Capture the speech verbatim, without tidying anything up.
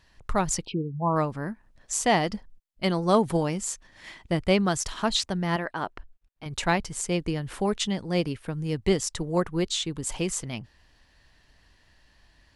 Prosecutor, moreover, said, in a low voice, that they must hush the matter up and try to save the unfortunate lady from the abyss toward which she was hastening.